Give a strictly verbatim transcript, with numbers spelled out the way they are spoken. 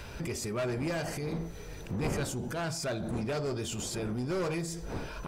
que se va de viaje, deja su casa al cuidado de sus servidores,